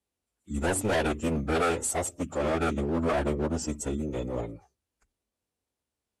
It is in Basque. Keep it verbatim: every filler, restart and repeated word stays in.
Idazlearekin bere Zazpi kolore liburuari buruz hitz egin genuen.